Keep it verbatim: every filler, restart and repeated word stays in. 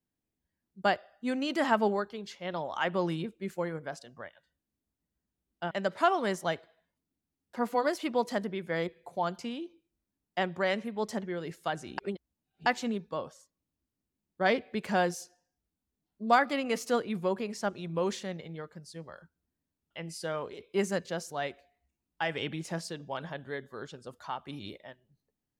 But you need to have a working channel, I believe, before you invest in brand. Uh, and the problem is, like, performance people tend to be very quanty, and brand people tend to be really fuzzy. I mean, you actually need both, right? Because marketing is still evoking some emotion in your consumer. And so it isn't just like, I've A B tested one hundred versions of copy and